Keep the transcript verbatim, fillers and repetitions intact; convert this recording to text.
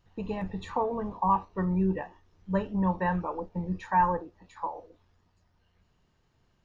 began patrolling off Bermuda late in November with the Neutrality Patrol.